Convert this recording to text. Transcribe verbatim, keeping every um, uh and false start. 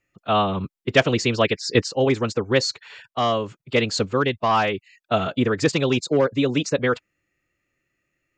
Um, it definitely seems like it's it's always runs the risk of getting subverted by uh, either existing elites or the elites that merit